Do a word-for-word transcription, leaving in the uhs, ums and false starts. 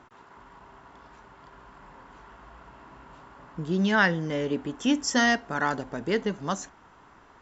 Генеральная репетиция Парада Победы в Москве.